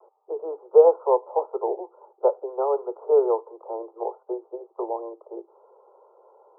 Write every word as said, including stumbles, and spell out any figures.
It is therefore possible that the known material contains more species belonging to